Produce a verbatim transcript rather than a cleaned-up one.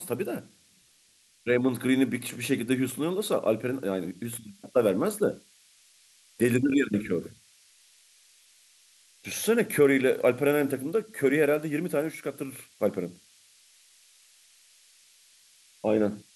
tabii de. Raymond Green'i bir, bir şekilde Houston'a yollasa Alper'in yani Houston da vermez de delirir yani Curry. Düşünsene Curry ile Alperen aynı takımda Curry herhalde yirmi tane üçlük attırır Alperen. Aynen.